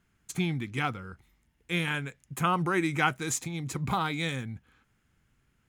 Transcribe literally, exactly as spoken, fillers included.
team together. And Tom Brady got this team to buy in